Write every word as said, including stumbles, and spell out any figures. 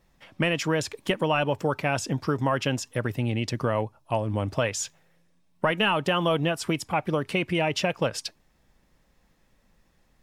Manage risk, get reliable forecasts, improve margins, everything you need to grow, all in one place. Right now, download NetSuite's popular K P I checklist.